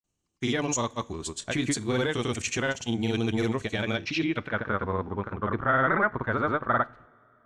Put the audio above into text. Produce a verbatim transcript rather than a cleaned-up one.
Я могу успокоиться. Очевидцы говорят, что вчерашние тренировки на четыре программа показала практику.